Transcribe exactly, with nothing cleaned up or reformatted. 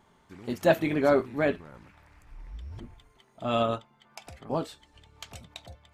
It's definitely going to go red. Uh, what?